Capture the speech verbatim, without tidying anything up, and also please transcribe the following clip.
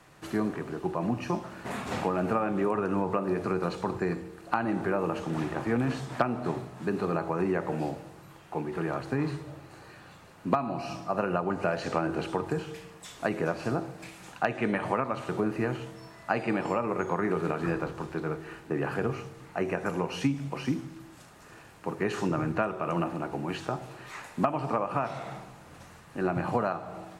Cuestión que preocupa mucho. Con la entrada en vigor del nuevo Plan Director de Transporte han empeorado las comunicaciones, tanto dentro de la cuadrilla como con Vitoria-Gasteiz. Vamos a darle la vuelta a ese plan de transportes, hay que dársela, hay que mejorar las frecuencias, hay que mejorar los recorridos de las líneas de transportes de, de viajeros, hay que hacerlo sí o sí, porque es fundamental para una zona como esta. Vamos a trabajar en la mejora